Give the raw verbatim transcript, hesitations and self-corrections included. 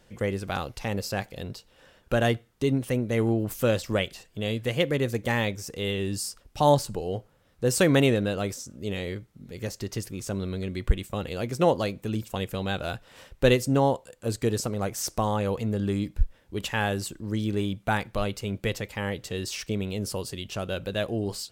rate is about ten a second, but I didn't think they were all first rate. You know, the hit rate of the gags is passable. There's so many of them that, like, you know, I guess statistically some of them are going to be pretty funny. Like, it's not like the least funny film ever, but it's not as good as something like Spy or In the Loop, which has really backbiting, bitter characters screaming insults at each other, but they're all